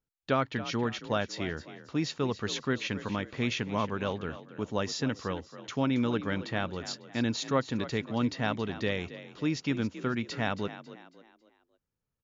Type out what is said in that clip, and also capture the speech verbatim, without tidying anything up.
Doctor George Platz here. Please fill a prescription for my patient Robert Elder with lisinopril, twenty milligram tablets, and instruct him to take one tablet a day. Please give him thirty tablets.